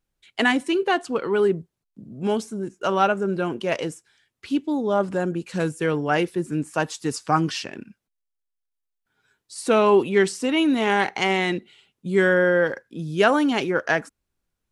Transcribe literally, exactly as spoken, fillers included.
And I think that's what really most of the, a lot of them don't get is people love them because their life is in such dysfunction. So you're sitting there and you're yelling at your ex